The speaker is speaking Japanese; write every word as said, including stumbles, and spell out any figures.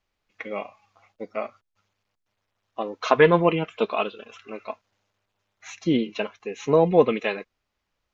が、なんか、あの、壁登りやつとかあるじゃないですか。なんか、スキーじゃなくて、スノーボードみたいな